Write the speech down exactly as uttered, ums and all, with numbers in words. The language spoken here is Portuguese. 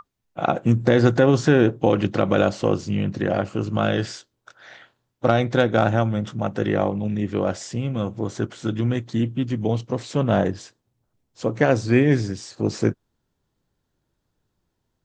Ah, em tese, até você pode trabalhar sozinho, entre aspas, mas para entregar realmente o material num nível acima, você precisa de uma equipe de bons profissionais. Só que às vezes você